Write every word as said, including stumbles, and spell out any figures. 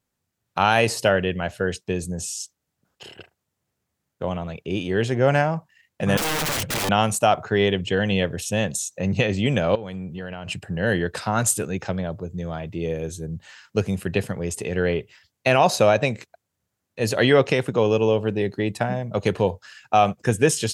I started my first business going on like eight years ago now. And then nonstop creative journey ever since. And as you know, when you're an entrepreneur, you're constantly coming up with new ideas and looking for different ways to iterate. And also, I think, is, are you okay if we go a little over the agreed time? Okay, cool. Um, because this just